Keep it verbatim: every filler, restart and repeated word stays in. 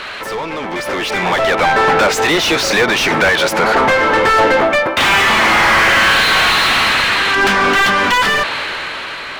Выставочным макетом. До встречи в следующих дайджестах.